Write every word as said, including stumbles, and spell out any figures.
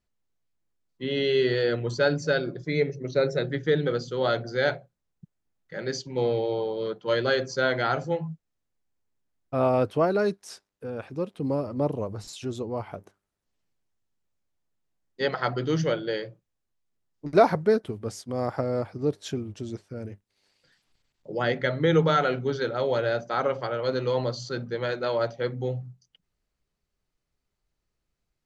في مسلسل، في مش مسلسل، في فيلم بس هو أجزاء، كان اسمه توايلايت ساجا، عارفه؟ آه توايلايت، آه حضرته م- مرة بس جزء واحد. ايه، ما حبيتوش ولا ايه؟ لا حبيته بس ما ح- حضرتش الجزء الثاني. وهيكملوا بقى على الجزء الأول، هتتعرف على الواد اللي هو مصاص الدماء ده وهتحبه.